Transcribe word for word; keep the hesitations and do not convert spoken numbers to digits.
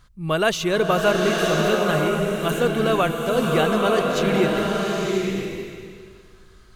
मला शेअर बाजार नीट समजत नाही असं तुला वाटतं यानं मला चीड येते.